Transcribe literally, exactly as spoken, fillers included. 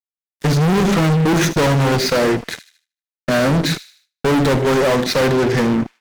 His new friend pushed down her sight and pulled the boy outside with him.